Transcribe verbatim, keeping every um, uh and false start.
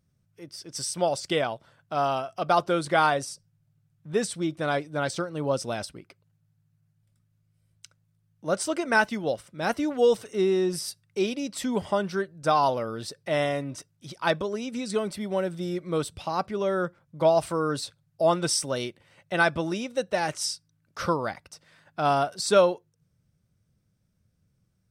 it's it's a small scale uh, about those guys this week than I than I certainly was last week. Let's look at Matthew Wolff. Matthew Wolff is eight thousand two hundred dollars, and he, I believe he's going to be one of the most popular golfers on the slate, and I believe that that's correct. Uh, so